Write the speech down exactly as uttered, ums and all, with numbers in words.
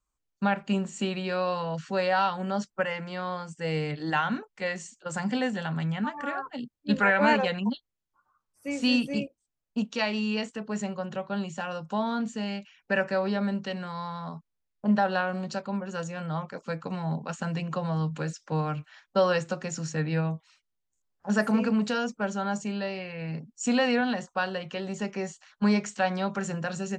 Martín Sirio fue a unos premios de L A M, que es Los Ángeles de la Mañana, creo, Ah, el, el sí, me programa de acuerdo. Yanini. Sí, sí, Sí, y, sí. y que ahí este pues se encontró con Lizardo Ponce, pero que obviamente no entablaron mucha conversación, ¿no? Que fue como bastante incómodo pues por todo esto que sucedió. O sea, como que Sí, muchas personas sí le, sí le dieron la espalda y que él dice que es muy extraño presentarse ese